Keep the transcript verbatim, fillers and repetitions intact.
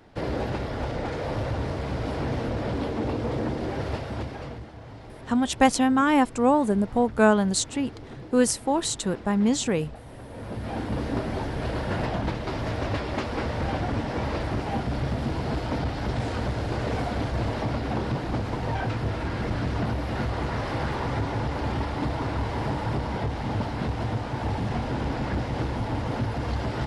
How much better am I, after all, than the poor girl in the street, who is forced to it by misery?